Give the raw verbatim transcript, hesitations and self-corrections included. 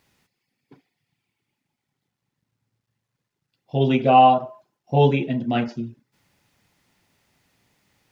Holy God, holy and mighty,